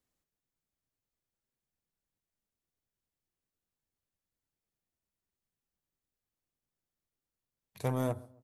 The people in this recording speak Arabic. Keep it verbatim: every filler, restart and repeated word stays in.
تمام.